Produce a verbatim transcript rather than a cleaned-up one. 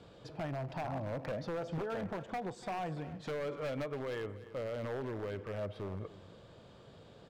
paint on top. Oh, okay. So that's very okay. important. It's called the sizing. So uh, another way of, uh, an older way perhaps of